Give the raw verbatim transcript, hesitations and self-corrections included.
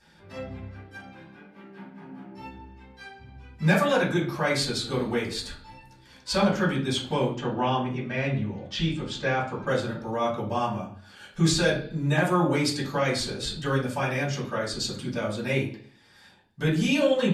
Never let a good crisis go to waste. Some attribute this quote to Rahm Emanuel, Chief of Staff for President Barack Obama, who said, "Never waste a crisis" during the financial crisis of two thousand eight. But he only